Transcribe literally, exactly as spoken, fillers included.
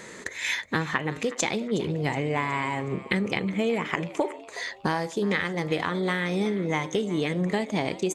Ờ, hoặc là một cái trải nghiệm, gọi là, anh cảm thấy là hạnh phúc, ờ, khi mà anh làm việc online á, là cái gì anh có thể chia